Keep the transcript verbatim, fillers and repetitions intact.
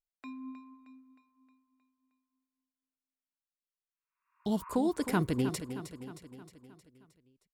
I've called the company to